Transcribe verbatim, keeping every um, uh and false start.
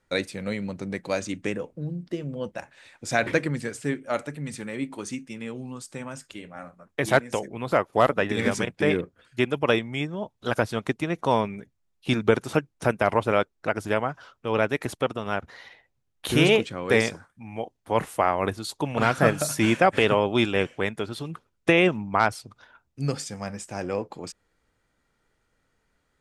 traicionó y un montón de cosas así, pero un temota. O sea, ahorita que mencionaste, ahorita que mencioné Vico, sí, tiene unos temas que, mano, no tiene, Exacto, sen- uno se acuerda no y tiene literalmente sentido. yendo por ahí mismo, la canción que tiene con Gilberto Sal- Santa Rosa, la, la que se llama Lo grande que es perdonar. Yo no he ¿Qué escuchado te... esa. mo- Por favor, eso es como una salsita, pero uy, le cuento, eso es un temazo. No, ese man está loco.